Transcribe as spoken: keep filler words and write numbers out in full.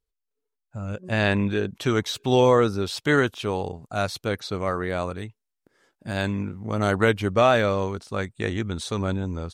uh, and uh, to explore the spiritual aspects of our reality. And when I read your bio, it's like, yeah, you've been swimming in the